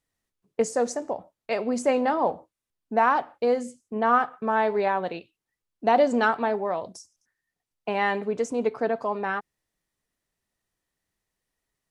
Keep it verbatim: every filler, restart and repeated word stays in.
is so simple. It, we say, no, that is not my reality. That is not my world. And we just need a critical mass